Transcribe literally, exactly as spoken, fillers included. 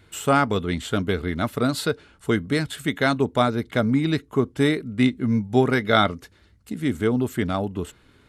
Sábado, em Chambéry, na França, foi beatificado o padre Camille Côté de Beauregard, que viveu no final do